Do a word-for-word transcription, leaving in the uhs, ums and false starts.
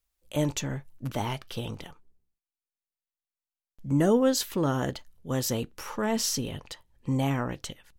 enter that kingdom. Noah's flood was a prescient narrative.